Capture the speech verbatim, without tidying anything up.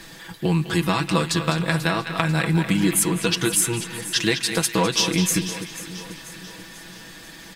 Um Privatleute beim Erwerb einer Immobilie zu unterstützen, schlägt das Deutsche Institut